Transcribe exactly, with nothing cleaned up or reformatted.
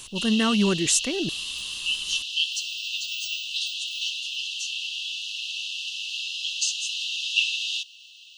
Well, then now you understand me.